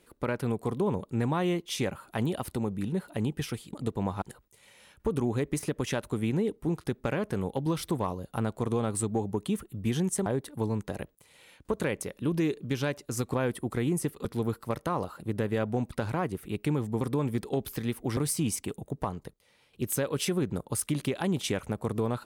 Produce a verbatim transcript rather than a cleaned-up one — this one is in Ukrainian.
перетину кордону немає черг ані автомобільних, ані пішохідних допомагальних. По-друге, після початку війни пункти перетину облаштували, а на кордонах з обох боків біженцям мають волонтери. По-третє, люди біжать, закувають українців в житлових кварталах від авіабомб та градів, якими вбив кордон від обстрілів уже російські окупанти. І це очевидно, оскільки ані черг на кордонах,